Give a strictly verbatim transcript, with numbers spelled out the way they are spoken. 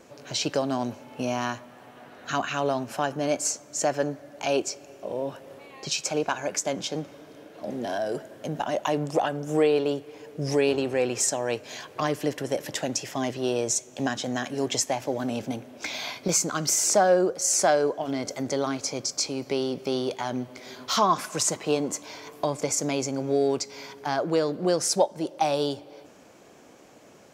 Has she gone on? Yeah. How, how long? Five minutes? Seven? Eight? Oh. Did she tell you about her extension? Oh, no. I, I, I'm really, really, really sorry. I've lived with it for twenty-five years. Imagine that. You're just there for one evening. Listen, I'm so, so honoured and delighted to be the um, half recipient of this amazing award. Uh, we'll, we'll swap the A